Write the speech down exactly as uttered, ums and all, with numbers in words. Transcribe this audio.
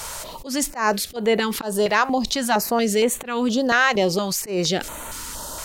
Os estados poderão fazer amortizações extraordinárias, ou seja,